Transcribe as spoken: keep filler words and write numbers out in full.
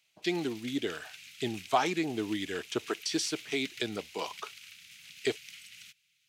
the reader, inviting the reader to participate in the book. If